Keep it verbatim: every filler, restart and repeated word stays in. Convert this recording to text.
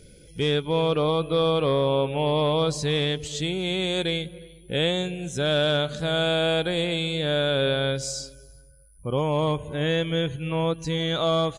ببرودروموس بشيري إن زخرياس روف إمفنوتي أف